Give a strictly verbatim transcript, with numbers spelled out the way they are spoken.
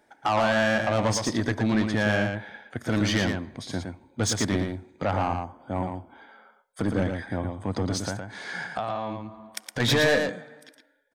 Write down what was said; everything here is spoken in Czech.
ale, ale vlastně i té komunitě, ve kterém žijem. Prostě Beskydy, Praha, jo, Friedberg, jo, po to, kde jste. Um, takže